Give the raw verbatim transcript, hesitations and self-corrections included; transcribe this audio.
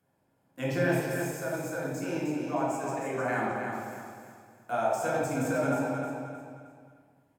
In Genesis seven seventeen, God says to Abraham, uh, seventeen seven,